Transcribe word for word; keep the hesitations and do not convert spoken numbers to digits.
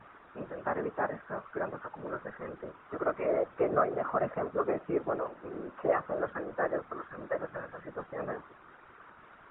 intentar evitar esos grandes acúmulos de gente. Yo creo que, que no hay mejor ejemplo que decir, bueno, qué hacen los sanitarios, pues los sanitarios en esas situaciones